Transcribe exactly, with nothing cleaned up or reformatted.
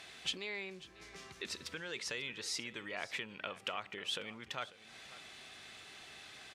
engineering. It's, it's been really exciting to see the reaction of doctors. So, I mean, we've talked